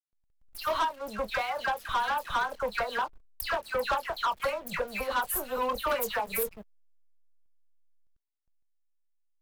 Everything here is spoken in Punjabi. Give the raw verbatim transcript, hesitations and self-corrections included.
ਤੁਹਾਨੂੰ ਦੁਪਹਿਰ ਦਾ ਖਾਣਾ ਖਾਣ ਤੋਂ ਪਹਿਲਾਂ ਘੱਟੋ ਘੱਟ ਆਪਣੇ ਗੰਦੇ ਹੱਥ ਜ਼ਰੂਰ ਧੋਣੇ ਚਾਹੀਦੇ ਸੀ।